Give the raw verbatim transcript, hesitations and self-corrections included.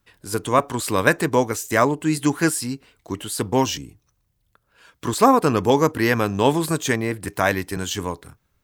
Затова прославете Бога с тялото и с духа си, които са Божии. Прославата на Бога приема ново значение в детайлите на живота.